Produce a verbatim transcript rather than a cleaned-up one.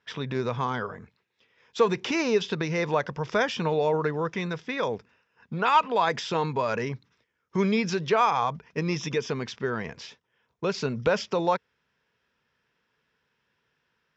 actually do the hiring. So the key is to behave like a professional already working in the field, not like somebody who needs a job and needs to get some experience. Listen, best of luck.